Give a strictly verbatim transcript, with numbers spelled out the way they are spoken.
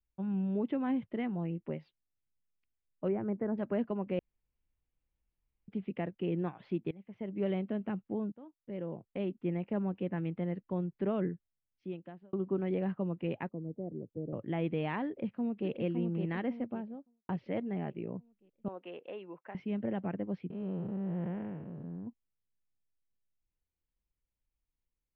son mucho más extremos y pues obviamente no se puede como que identificar que no, sí tienes que ser violento en tal punto, pero hey, tienes que como que también tener control si en caso de que uno llegas como que a cometerlo, pero la ideal es como que eliminar ese paso a ser negativo, como que hey, busca siempre la parte positiva.